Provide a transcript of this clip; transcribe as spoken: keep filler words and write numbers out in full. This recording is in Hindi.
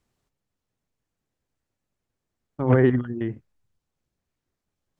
वही वही।